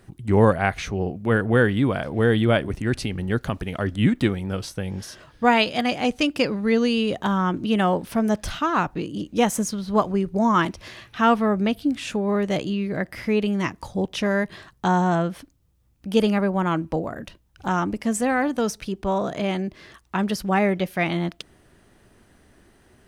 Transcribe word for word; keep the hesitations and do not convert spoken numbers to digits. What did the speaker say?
your actual, where, where are you at? Where are you at with your team and your company? Are you doing those things? Right. And I, I think it really, um, you know, from the top, yes, this is what we want. However, making sure that you are creating that culture of getting everyone on board, um, because there are those people, and I'm just wired different, and it